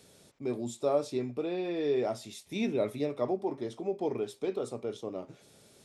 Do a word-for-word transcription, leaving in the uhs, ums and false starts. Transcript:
me gusta siempre asistir, al fin y al cabo, porque es como por respeto a esa persona.